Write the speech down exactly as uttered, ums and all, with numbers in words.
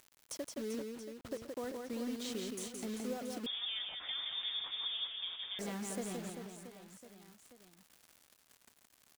took root, put forth green shoots, and grew up to be now sitting.